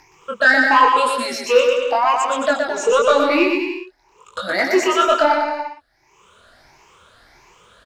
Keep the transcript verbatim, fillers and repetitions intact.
तू टाइम पावतोस न्हिसटत पांच मिनटां उसरो पावली? खरेंच दिसना म्हाका.